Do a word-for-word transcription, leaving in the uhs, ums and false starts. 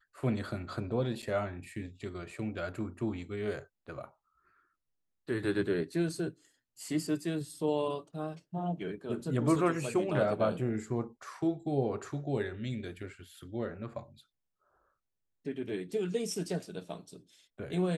付你很很多的钱让你去这个凶宅住住一个月，对吧？对对对对，就是其实就是说他他有一个这故也不是说是事就关系凶宅吧，到这个。就是说出过出过人命的，就是死过人的房子。对对对，就类似这样子的房子。对，